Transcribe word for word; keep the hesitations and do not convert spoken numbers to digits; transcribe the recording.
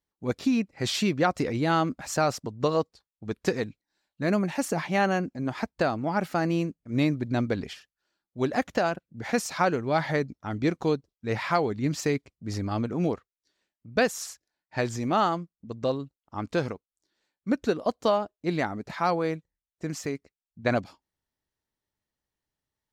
وأكيد هالشي بيعطي أيام إحساس بالضغط وبالتقل، لأنه منحس أحياناً إنه حتى مو عارفانين منين بدنا نبلش، والأكتر بحس حاله الواحد عم بيركض ليحاول يمسك بزمام الأمور، بس هالزمام بتضل عم تهرب مثل القطة اللي عم تحاول تمسك ذنبها.